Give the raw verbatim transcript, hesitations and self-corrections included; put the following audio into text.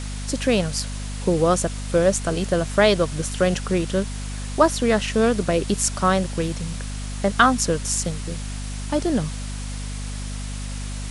Citrinus, who was at first a little afraid of the strange creature, was reassured by its kind greeting, and answered simply, "I don't know."